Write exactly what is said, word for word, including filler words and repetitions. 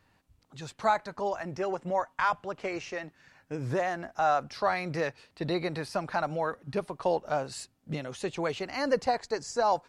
just practical and deal with more application than uh, trying to, to dig into some kind of more difficult uh, you know, situation. And the text itself